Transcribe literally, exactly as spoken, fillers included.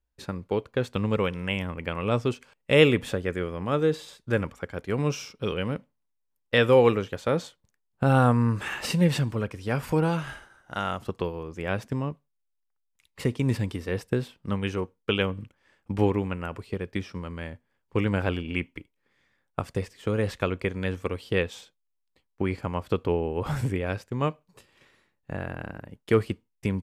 σαν podcast, το νούμερο εννέα αν δεν κάνω λάθος. Έλειψα για δύο εβδομάδες, δεν έπαθα κάτι όμως, εδώ είμαι. Εδώ όλος για σας. Um, συνέβησαν πολλά και διάφορα uh, αυτό το διάστημα. Ξεκίνησαν και οι ζέστες. Νομίζω πλέον μπορούμε να αποχαιρετήσουμε με πολύ μεγάλη λύπη αυτές τις ωραίες καλοκαιρινές βροχές που είχαμε αυτό το διάστημα uh, και όχι την